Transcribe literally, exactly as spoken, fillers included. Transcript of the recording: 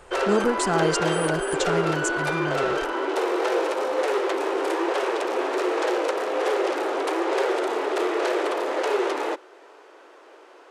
Milberg's eyes never left the Chinese, and he nodded.